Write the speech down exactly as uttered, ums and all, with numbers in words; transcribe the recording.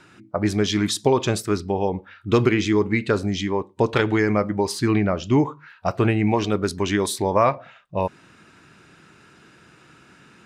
aby sme žili v spoločenstve s Bohom, dobrý život, víťazný život, potrebujeme, aby bol silný náš duch a to není možné bez Božieho slova.